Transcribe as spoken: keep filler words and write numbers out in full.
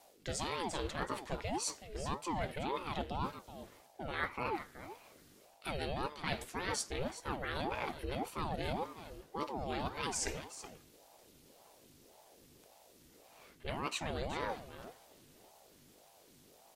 Desiring some type of cookies? Is that you would really need a dog? Welcome. And then what type frostings around it and then filled in with royal icing. It works really well.